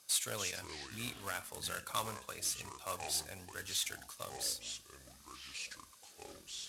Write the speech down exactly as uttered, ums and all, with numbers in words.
Australia, meat raffles are commonplace in pubs and registered clubs.